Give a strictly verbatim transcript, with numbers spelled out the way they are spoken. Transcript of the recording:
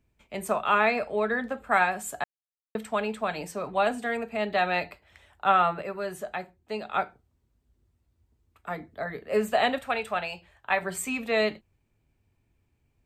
And so I ordered the press at the end of twenty twenty. So it was during the pandemic. Um, it was, I think, I, I, or it was the end of twenty twenty. I received it